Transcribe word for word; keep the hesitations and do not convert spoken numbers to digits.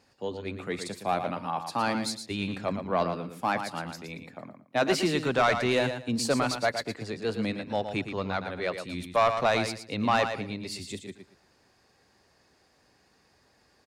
have increased to five and a half times the income rather than five times the income. Now, this is a good idea in some aspects because it does mean that more people are now going to be able to use Barclays. In my opinion, this is just